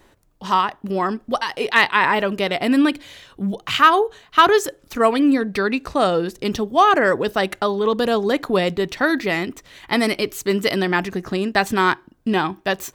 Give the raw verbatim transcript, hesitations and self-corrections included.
hot, warm. I, I I don't get it. And then like how how does throwing your dirty clothes into water with like a little bit of liquid detergent and then it spins it and they're magically clean? That's not no. That's